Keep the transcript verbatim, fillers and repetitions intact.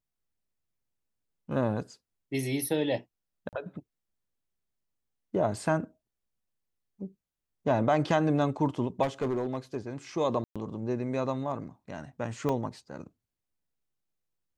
Evet. Diziyi söyle. Ya sen yani ben kendimden kurtulup başka biri olmak isteseydim şu adam olurdum dediğim bir adam var mı? Yani ben şu olmak isterdim.